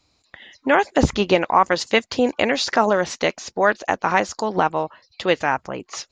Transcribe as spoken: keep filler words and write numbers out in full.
North Muskegon offers fifteen interscholastic sports at the high school level to its athletes.